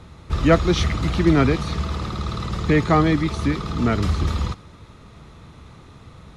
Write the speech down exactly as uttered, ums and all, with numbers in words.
Yaklaşık iki bin adet P K M Bixi mermisi.